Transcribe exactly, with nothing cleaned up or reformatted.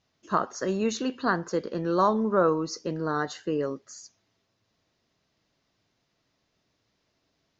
Pots are usually planted in long rows in large fields.